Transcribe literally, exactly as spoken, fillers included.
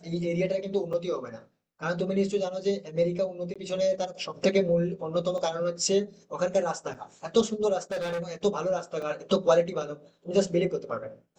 এই এরিয়াটা কিন্তু উন্নতি হবে না। কারণ তুমি নিশ্চয়ই জানো যে আমেরিকা উন্নতির পিছনে তার সব থেকে মূল অন্যতম কারণ হচ্ছে ওখানকার রাস্তাঘাট। এত সুন্দর রাস্তাঘাট এবং এত ভালো রাস্তাঘাট, এত কোয়ালিটি ভালো, তুমি জাস্ট বিলিভ করতে পারবে না।